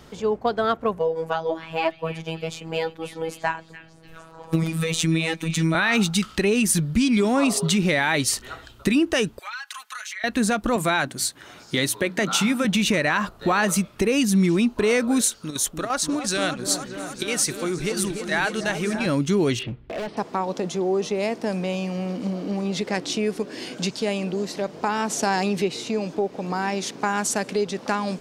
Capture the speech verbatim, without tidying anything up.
O Codan aprovou um valor recorde de investimentos no estado. Um investimento de mais de três bilhões de reais, trinta e quatro projetos aprovados e a expectativa de gerar quase três mil empregos nos próximos anos. Esse foi o resultado da reunião de hoje. Essa pauta de hoje é também um, um indicativo de que a indústria passa a investir um pouco mais, passa a acreditar um